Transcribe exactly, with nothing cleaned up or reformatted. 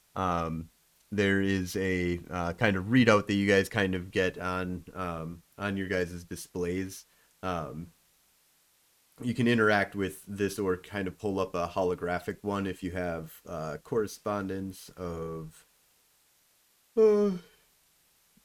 Um, there is a uh, kind of readout that you guys kind of get on um, on your guys' displays. Um, you can interact with this or kind of pull up a holographic one if you have uh, correspondence of uh,